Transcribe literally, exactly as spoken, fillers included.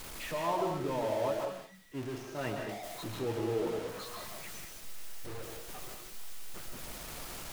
child of God is a saint before the Lord.